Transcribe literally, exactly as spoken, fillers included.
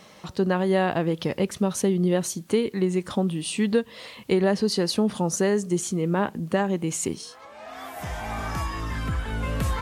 Partenariat avec Aix-Marseille Université, les Écrans du Sud et l'Association française des cinémas d'art et d'essai.